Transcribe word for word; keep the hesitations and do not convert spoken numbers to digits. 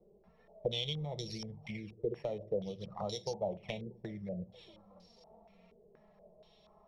Canadian magazine Views criticized them with an article by Ken Friedman.